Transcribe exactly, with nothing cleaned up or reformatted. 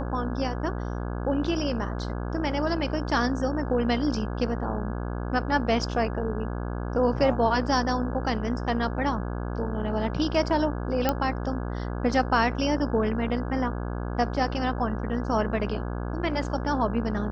Perform किया था, उनके लिए मैच है। तो मैंने बोला मेरे को एक चांस दो, मैं गोल्ड मेडल जीत के बताऊँ, मैं अपना बेस्ट ट्राई करूँगी। तो फिर बहुत ज़्यादा उनको कन्विंस करना पड़ा, तो उन्होंने बोला ठीक है चलो ले लो पार्ट तुम। फिर जब पार्ट लिया तो गोल्ड मेडल मिला, तब जाके मेरा कॉन्फिडेंस और बढ़ गया। तो मैंने इसको अपना हॉबी बना